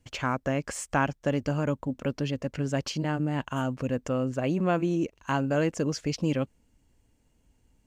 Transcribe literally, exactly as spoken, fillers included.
začátek, start tady toho roku, protože teprve začínáme a bude to zajímavý a velice úspěšný rok.